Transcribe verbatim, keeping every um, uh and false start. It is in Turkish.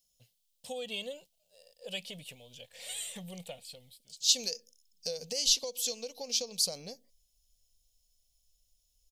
Poirier'in rakibi kim olacak? Bunu tartışalım istiyorsun. Şimdi e, değişik opsiyonları konuşalım seninle.